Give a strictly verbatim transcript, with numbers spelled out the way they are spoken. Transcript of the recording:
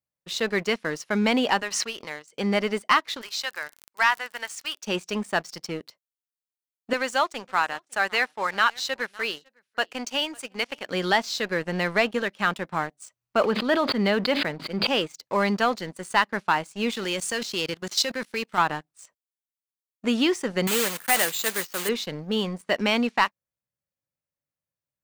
Sugar differs from many other sweeteners in that it is actually sugar rather than a sweet-tasting substitute. The resulting products are therefore not sugar-free, but contain significantly less sugar than their regular counterparts, but with little to no difference in taste or indulgence, a sacrifice usually associated with sugar-free products. The use of the new Incredo sugar solution means that manufacturers